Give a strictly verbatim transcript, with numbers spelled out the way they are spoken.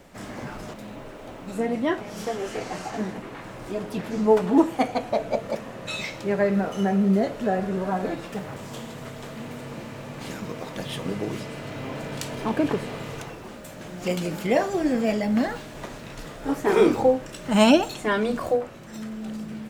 Vous allez bien? Il y a un petit plumeau au bout. Il y aurait ma, ma minette là, elle aura avec. C'est un reportage sur le bruit. En quelque sorte. C'est des fleurs, vous avez à la main? Non, c'est un micro. Hein? C'est un micro.